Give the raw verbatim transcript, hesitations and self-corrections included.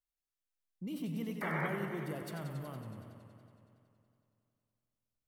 N'ihi gịnị ka mbara igwe ji acha anụnụ anụnụ?